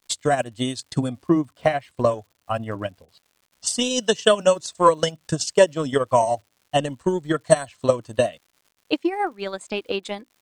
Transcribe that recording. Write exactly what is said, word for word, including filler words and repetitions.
strategies to improve cash flow on your rentals. See the show notes for a link to schedule your call and improve your cash flow today. If you're a real estate agent,